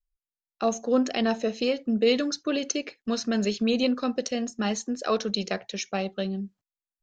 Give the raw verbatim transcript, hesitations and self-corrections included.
Aufgrund einer verfehlten Bildungspolitik muss man sich Medienkompetenz meistens autodidaktisch beibringen.